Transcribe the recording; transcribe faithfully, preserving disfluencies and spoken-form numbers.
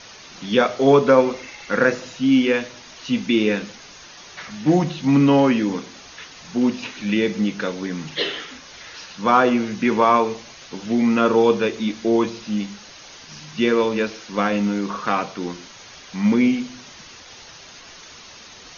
Я отдал, Россия, тебе. Будь мною, будь хлебниковым. Сваи вбивал в ум народа и оси, сделал я свайную хату. Мы